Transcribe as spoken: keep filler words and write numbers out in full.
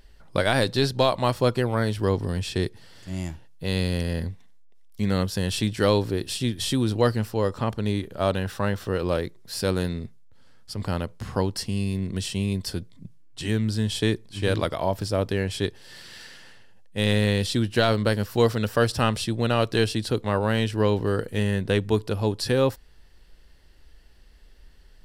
Like, I had just bought my fucking Range Rover and shit. Damn. And, you know what I'm saying? She drove it. She she was working for a company out in Frankfurt, like, selling some kind of protein machine to gyms and shit. She mm-hmm. had, like, an office out there and shit. And she was driving back and forth. And the first time she went out there, she took my Range Rover and they booked a hotel.